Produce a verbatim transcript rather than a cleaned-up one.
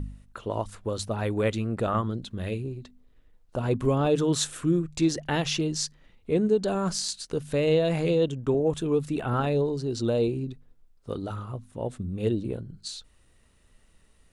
Cloth was thy wedding garment made, thy bridal's fruit is ashes, in the dust the fair-haired daughter of the isles is laid, the love of millions.